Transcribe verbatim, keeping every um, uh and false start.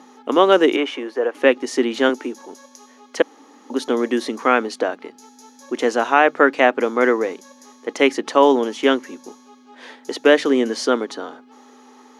Among other issues that affect the city's young people, Temple focused on reducing crime in Stockton, which has a high per capita murder rate that takes a toll on its young people, especially in the summertime.